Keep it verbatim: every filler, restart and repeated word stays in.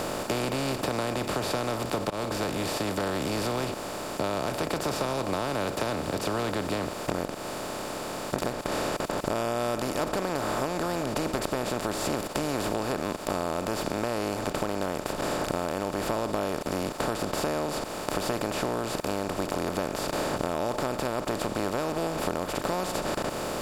eighty to ninety percent of the bugs that you see very easily. Uh, I think it's a solid nine out of ten. It's a really good game. Right. Okay. Uh, the upcoming Hungering Deep expansion for Sea of Thieves will hit uh, this May the twenty-ninth, uh, and it will be followed by the Cursed Sails, Forsaken Shores, and weekly events. Uh, all content updates will be available for no extra cost.